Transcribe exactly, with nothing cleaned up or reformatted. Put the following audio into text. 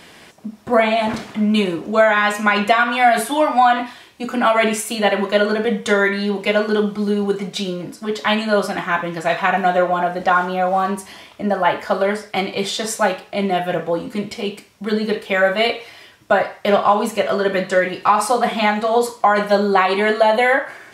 brand new. Whereas my Damier Azur one, you can already see that it will get a little bit dirty, will get a little blue with the jeans, which I knew that was gonna happen because I've had another one of the Damier ones in the light colors, and it's just like inevitable. You can take really good care of it, but it'll always get a little bit dirty. Also, the handles are the lighter leather,